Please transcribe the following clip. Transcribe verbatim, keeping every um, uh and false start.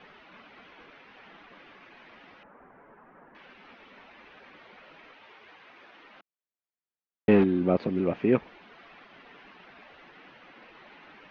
El vaso del vacío.